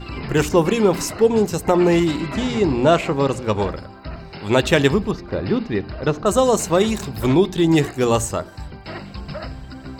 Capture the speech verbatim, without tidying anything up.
Пришло время вспомнить основные идеи нашего разговора. В начале выпуска Людвиг рассказал о своих внутренних голосах.